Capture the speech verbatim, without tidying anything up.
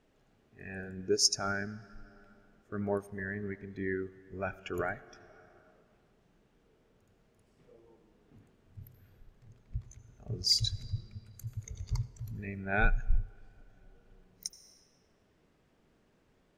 And this time, for morph mirroring, we can do left to right. I'll just name that.